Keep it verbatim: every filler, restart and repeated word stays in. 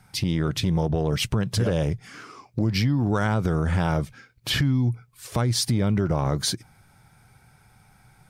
T or T-Mobile or Sprint today, yeah. would you rather have two feisty underdogs